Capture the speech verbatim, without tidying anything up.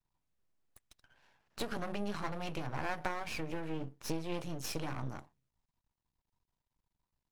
就可能比你好那么一点吧，但当时就是结局也挺凄凉的。